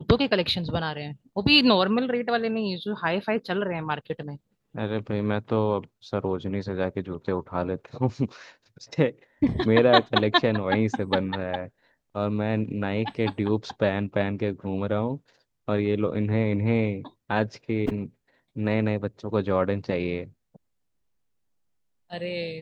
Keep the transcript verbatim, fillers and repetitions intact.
कुत्तों के कलेक्शंस बना रहे हैं, वो भी नॉर्मल रेट वाले नहीं, जो हाई फाई चल रहे हैं मार्केट में। अरे भाई मैं तो अब सरोजनी से जाके जूते उठा लेता हूँ से मेरा कलेक्शन वहीं से बन रहा है। और मैं नाइक के ट्यूब्स पहन पहन के घूम रहा हूँ। और ये लोग इन्हें इन्हें आज के नए नए बच्चों को जॉर्डन चाहिए। अरे